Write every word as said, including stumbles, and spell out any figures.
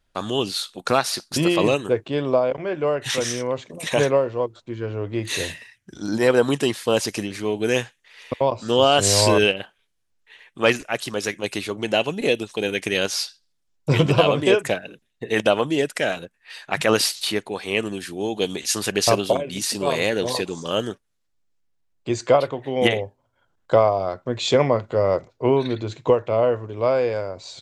Famoso? O clássico que você tá Isso, falando? aquele lá é o melhor que pra mim. Eu acho que é um dos Cara, melhores jogos que eu já joguei, cara. lembra muito a infância aquele jogo, né? Nossa Nossa! senhora. Mas aqui, mas, mas aquele jogo me dava medo quando eu era criança. Ele me Dava dava medo, medo? cara. Ele dava medo, cara. Aquelas tia correndo no jogo, você não sabia se era um Rapaz zumbi, do se não céu. era, um ser Nossa. humano. Esse cara com, E aí, com, com a- como é que chama? Com a- oh, meu Deus, que corta a árvore lá é as.